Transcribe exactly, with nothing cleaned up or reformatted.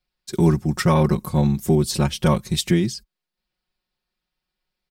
to audibletrial.com forward slash dark histories.